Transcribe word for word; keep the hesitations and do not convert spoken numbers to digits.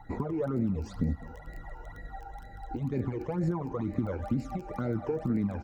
Horia Lovinescu interpretează un colectiv artistic al Teatrului Național